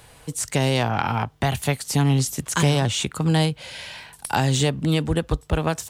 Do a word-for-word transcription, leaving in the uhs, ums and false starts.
a perfekcionistický a šikovnej, a že mě bude podporovat v